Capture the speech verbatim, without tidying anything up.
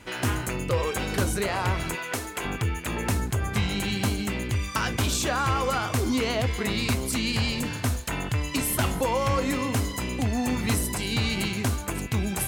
Только зря ты обещала мне прийти и с собою увезти в ту